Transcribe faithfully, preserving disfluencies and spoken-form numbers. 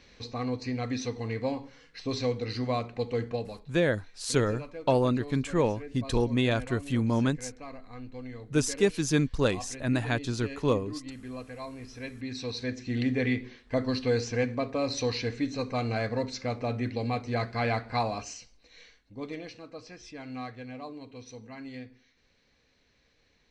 There, sir, all under control, he told me after a few moments. The skiff is in place and the hatches are closed.